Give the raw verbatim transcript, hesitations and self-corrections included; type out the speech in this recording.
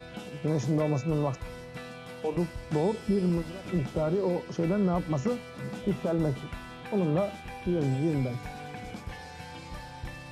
Güneşin doğmasından doğup, doğup bir mızrak miktarı o şeyden ne yapması? Yükselmesi. Onunla yirmi yirmi beş.